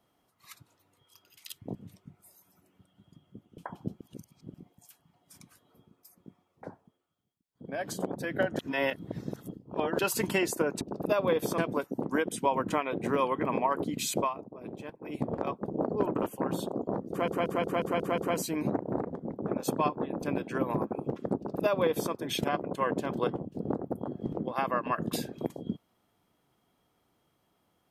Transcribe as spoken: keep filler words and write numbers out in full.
Next, we'll take our net, or just in case the, that way if some template rips while we're trying to drill, we're going to mark each spot by gently, well, a little bit of force, press, press, press, press, press, press, pressing in the spot we intend to drill on. That way if something should happen to our template, we'll have our marks.